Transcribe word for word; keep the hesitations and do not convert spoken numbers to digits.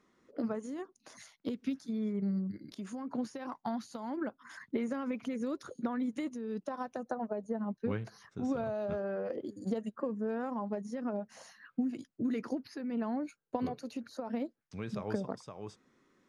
on va dire, et puis qui, qui font un concert ensemble, les uns avec les autres, dans l'idée de taratata, on va dire un peu, oui, où il euh, y a des covers, on va dire, euh, où, où les groupes se mélangent pendant oui. toute une soirée. Oui, ça, Donc, ressent, euh, voilà. ça, ressent,